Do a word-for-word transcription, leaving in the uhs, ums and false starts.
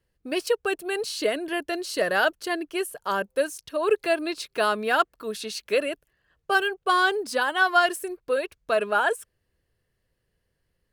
مےٚ چھ پٔتمین شین ریتن شراب چینہٕ کس عادتس ٹھور کرنٕچ کامیاب کوشش کٔرتھ پنن پان جاناوار سٕنٛدۍ پٲٹھۍ پرواز۔